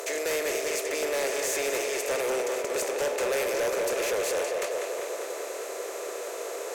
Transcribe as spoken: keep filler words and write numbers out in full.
You name it, he's been there, he's seen it, he's done it all. Mister Bob Delaney, welcome to the show, sir.